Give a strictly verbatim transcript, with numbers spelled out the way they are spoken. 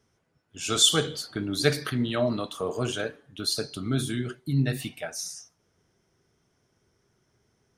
Je souhaite que nous exprimions notre rejet de cette mesure inefficace.